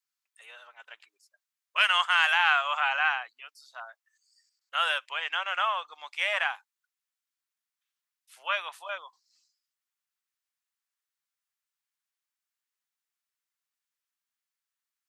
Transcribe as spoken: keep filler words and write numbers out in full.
ellos van a tranquilizar. Bueno, ojalá, ojalá, yo tú sabes. No, después, no, no, no, como quiera. Fuego, fuego.